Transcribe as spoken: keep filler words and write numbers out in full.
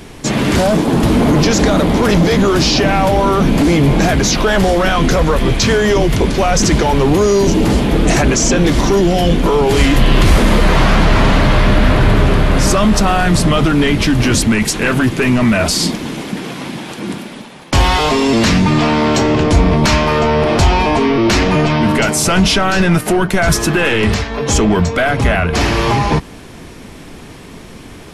We just got a pretty vigorous shower. We had to scramble around, cover up material, put plastic on the roof, had to send the crew home early. Sometimes Mother Nature just makes everything a mess. We've got sunshine in the forecast today, so we're back at it.